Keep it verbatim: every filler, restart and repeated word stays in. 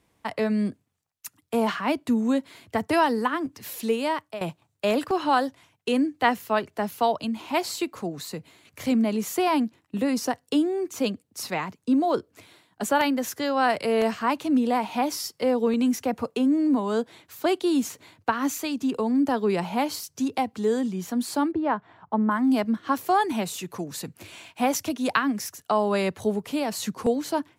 Øhm, øh, hej Due. Der dør langt flere af alkohol, end der er folk, der får en hashpsykose. Kriminalisering løser ingenting, tvært imod. Og så er der en, der skriver, hej Camilla, hashrygning skal på ingen måde frigives. Bare se de unge, der ryger hash, de er blevet ligesom zombier, og mange af dem har fået en hashpsykose. Hash kan give angst og øh, provokere psykoser,